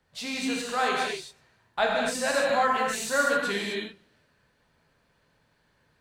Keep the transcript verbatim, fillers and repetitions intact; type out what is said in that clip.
Jesus Christ. I've been set apart in servitude